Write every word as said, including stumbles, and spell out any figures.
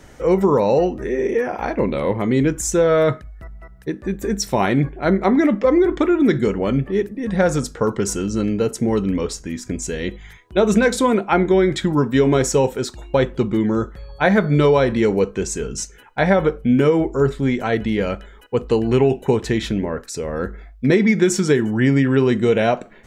overall, yeah, I don't know. I mean, it's uh, it, it it's fine. I'm I'm gonna I'm gonna put it in the good one. It it has its purposes, and that's more than most of these can say. Now, this next one, I'm going to reveal myself as quite the boomer. I have no idea what this is. I have no earthly idea what the little quotation marks are. Maybe this is a really, really good app.